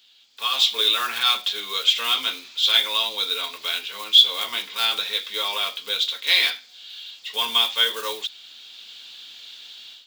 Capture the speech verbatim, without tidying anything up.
possibly learn how to uh, strum and sing along with it on the banjo, and so I'm inclined to help you all out the best I can. It's one of my favorite old